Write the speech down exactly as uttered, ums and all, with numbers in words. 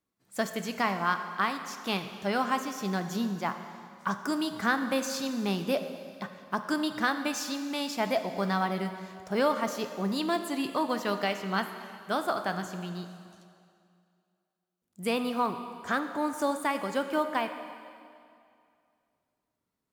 そして次回は愛知県豊橋市の神社阿久見神戸神明で阿久見神戸神明社で行われる豊橋鬼祭りをご紹介します。どうぞお楽しみに。全日本冠婚葬祭互助協会